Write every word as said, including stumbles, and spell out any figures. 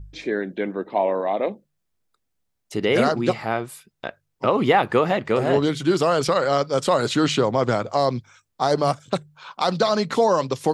here in Denver, Colorado. Today we have. Uh, oh yeah, go ahead. Go ahead. We'll introduce. All right, sorry. Uh, that's sorry. It's your show. My bad. Um, I'm uh, I'm Donnie Corum, the